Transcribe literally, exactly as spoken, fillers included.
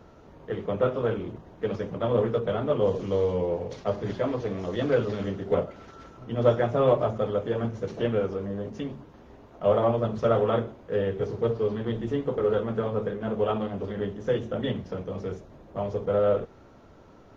El contrato del, que nos encontramos ahorita operando lo, lo adjudicamos en noviembre del dos mil veinticuatro y nos ha alcanzado hasta relativamente septiembre del dos mil veinticinco. Ahora vamos a empezar a volar eh, presupuesto dos mil veinticinco, pero realmente vamos a terminar volando en el dos mil veintiséis también. O sea, entonces vamos a operar